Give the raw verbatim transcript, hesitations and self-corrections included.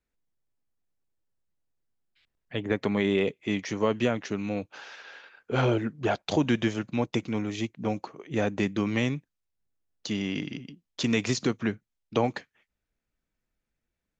Exactement. Et, et tu vois bien actuellement, euh, il y a trop de développement technologique, donc il y a des domaines qui, qui n'existent plus. Donc,